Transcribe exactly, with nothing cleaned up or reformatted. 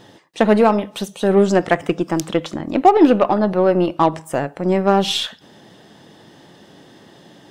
Przechodziłam przez przeróżne praktyki tantryczne. Nie powiem, żeby one były mi obce, ponieważ